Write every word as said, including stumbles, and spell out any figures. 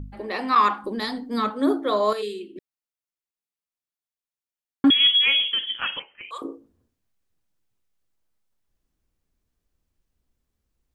cũng đã ngọt, cũng đã ngọt nước rồi.